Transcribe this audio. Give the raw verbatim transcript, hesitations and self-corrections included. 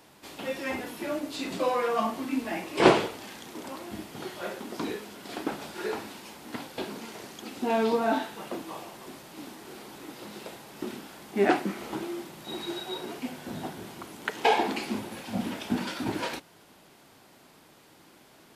We're doing a film tutorial on pudding making. So, uh, yeah.